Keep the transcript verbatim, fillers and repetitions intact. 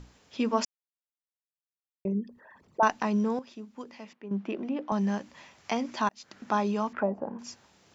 He was but I know he would have been deeply honoured and touched by your presence.